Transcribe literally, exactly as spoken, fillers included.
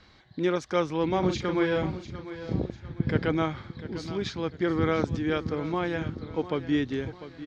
Мне рассказывала мамочка моя, как она услышала первый раз девятого мая о победе.